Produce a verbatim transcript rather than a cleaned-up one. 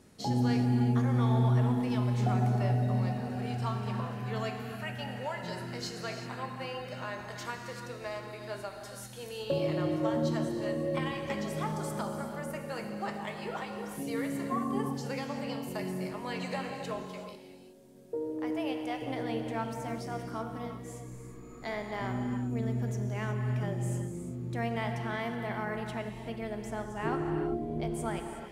She's like, I don't know, I don't think I'm attractive. I'm like, what are you talking about? You're like freaking gorgeous. And she's like, I don't think I'm attractive to men because I'm too skinny and I'm flat-chested. And I, I just had to stop her for a second, be like, what, are you, are you serious about this? She's like, I don't think I'm sexy. I'm like, you gotta be joking me. I think it definitely drops their self-confidence and um, really puts them down, because during that time they're already trying to figure themselves out. It's like